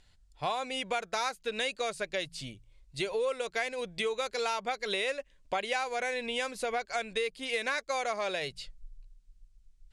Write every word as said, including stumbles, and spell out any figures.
हम ई बर्दाश्त नहि कऽ सकैत छी जे ओ लोकनि उद्योगक लाभक लेल पर्यावरण नियमसभक अनदेखी एना कऽ रहल अछि।